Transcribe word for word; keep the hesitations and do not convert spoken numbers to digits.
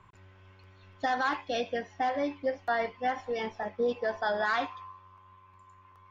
Javaskate is heavily used by pedestrians and vehicles alike.